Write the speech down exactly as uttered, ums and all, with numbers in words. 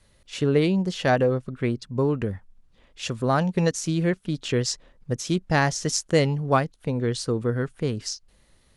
She lay in the shadow of a great boulder. Chauvelin could not see her features, but he passed his thin, white fingers over her face.